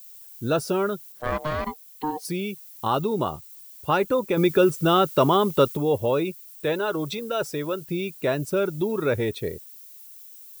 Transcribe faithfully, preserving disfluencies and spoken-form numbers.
લસણ, સી આદુમાં ફાયટોકેમિકલ્સના તમામ તત્વો હોય તેના રોજિંદા સેવનથી કેન્સર દૂર રહે છે.